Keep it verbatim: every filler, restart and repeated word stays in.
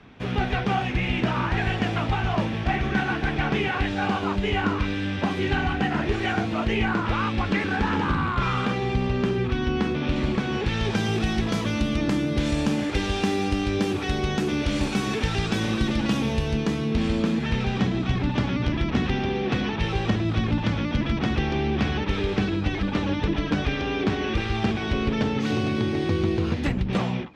Sustancia prohibida en el descampado, en una lata que había estaba vacía, oxidada de la lluvia del otro día, agua que regala.